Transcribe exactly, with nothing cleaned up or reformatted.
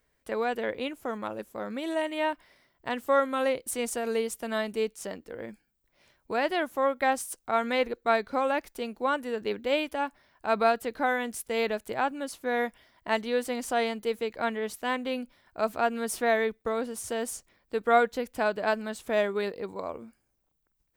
the weather informally for millennia and formally since at least the nineteenth century. Weather forecasts are made by collecting quantitative data about the current state of the atmosphere and using scientific understanding of atmospheric processes to project how the atmosphere will evolve.